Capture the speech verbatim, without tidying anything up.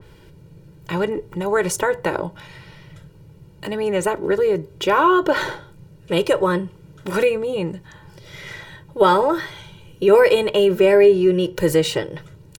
I wouldn't know where to start, though. And I mean, is that really a job? Make it one. What do you mean? Well, you're in a very unique position.